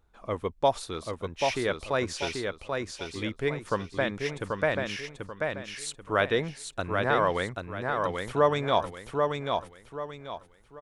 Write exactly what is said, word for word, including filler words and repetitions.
over bosses, over sheer places, sheer places, leaping from bench to bench to bench, spreading and narrowing and narrowing, throwing off, throwing off, throwing off.